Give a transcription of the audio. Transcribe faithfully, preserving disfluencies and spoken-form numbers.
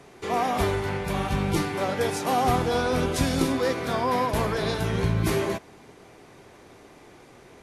But it's harder to ignore it.